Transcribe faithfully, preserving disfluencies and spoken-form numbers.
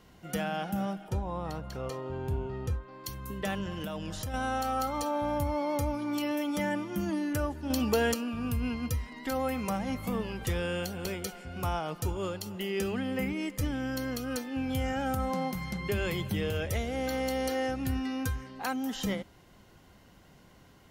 đã qua cầu, đành lòng sao như nhánh lúc bình, trôi mãi phương trời mà quên điều lý thương nhau. Đời chờ em anh sẽ